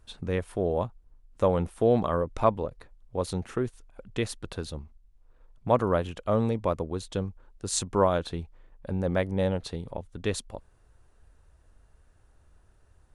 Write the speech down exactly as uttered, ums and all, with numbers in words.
therefore, though in form a republic, was in truth a despotism, moderated only by the wisdom, the sobriety, and the magnanimity of the despot.